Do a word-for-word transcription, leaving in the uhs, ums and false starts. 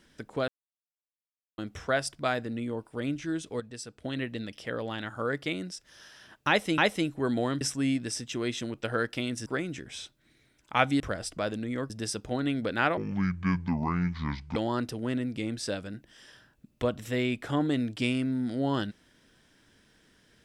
The question: impressed by the New York Rangers or disappointed in the Carolina Hurricanes? I think I think we're more obviously the situation with the Hurricanes and Rangers. Obviously impressed by the New York, disappointing, but not only did the Rangers go on to win in Game Seven, but they come in Game One.